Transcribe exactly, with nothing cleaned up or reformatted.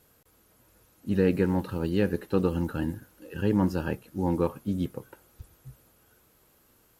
Il a également travaillé avec Todd Rundgren, Ray Manzarek ou encore Iggy Pop.